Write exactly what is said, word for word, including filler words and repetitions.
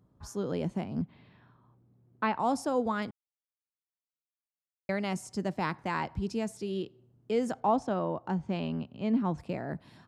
absolutely a thing. I also want awareness to the fact that P T S D is also a thing in healthcare.